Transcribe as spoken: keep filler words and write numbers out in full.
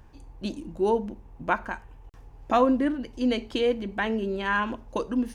ɗi goobu baka pawdirɗe ina keedi bangi ñaama ko ɗum